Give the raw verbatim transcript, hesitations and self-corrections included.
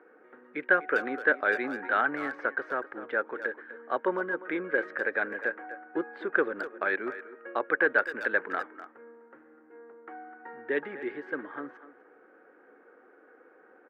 ඉතා ප්‍රණීත අයුරින් දානය සකසා පූජා කොට අපමණ පින් රැස් කරගන්නට උත්සුක වන අයුරු අපට දක්නට ලැබුණා. දැඩි වෙහෙස මහන්සි